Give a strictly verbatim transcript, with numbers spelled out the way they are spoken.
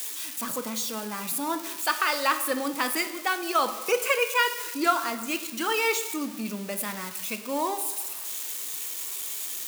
و خودش را لرزاند و هر لحظه منتظر بودم یا بترکد یا از یک جایش زود بیرون بزند که گفت